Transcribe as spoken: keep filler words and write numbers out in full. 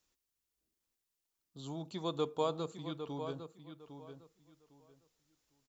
звуки водопадов в ютубе